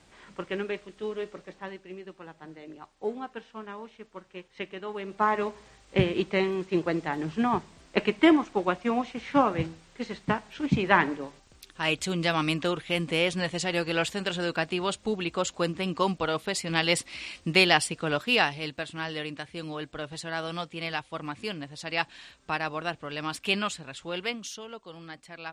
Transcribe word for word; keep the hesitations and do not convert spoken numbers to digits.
porque non ve futuro e porque está deprimido pola pandemia. Ou unha persona hoxe porque se quedou en paro eh, e ten cincuenta anos. Non, é que temos poboación hoxe xoven que se está suicidando. Ha hecho un llamamiento urgente. Es necesario que los centros educativos públicos cuenten con profesionales de la psicología. El personal de orientación o el profesorado no tiene la formación necesaria para abordar problemas que no se resuelven solo con una charla